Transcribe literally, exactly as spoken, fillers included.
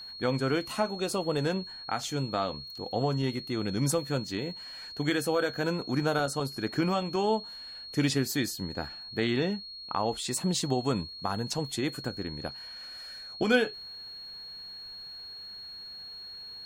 명절을 타국에서 보내는 아쉬운 마음, 또 어머니에게 띄우는 음성편지, 독일에서 활약하는 우리나라 선수들의 근황도 들으실 수 있습니다. 내일 아홉 시 삼십오 분 많은 청취 부탁드립니다. 오늘